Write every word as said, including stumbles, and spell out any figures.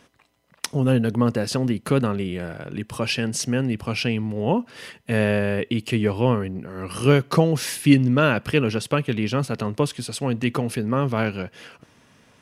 on a une augmentation des cas dans les, euh, les prochaines semaines, les prochains mois, euh, et qu'il y aura un, un reconfinement après. Là, j'espère que les gens ne s'attendent pas à ce que ce soit un déconfinement vers... Euh,